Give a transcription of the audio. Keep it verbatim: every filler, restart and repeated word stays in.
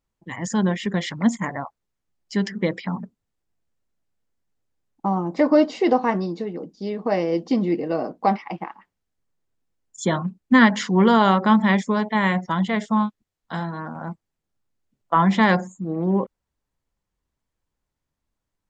蓝色的是个什么材料，就特别漂亮。嗯，这回去的话，你就有机会近距离的观察一下了。行，那除了刚才说带防晒霜、呃防晒服